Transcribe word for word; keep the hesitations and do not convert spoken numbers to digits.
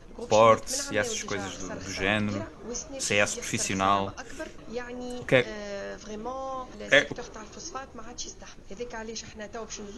porte e essas coisas do, do género, C S profissional. Okay.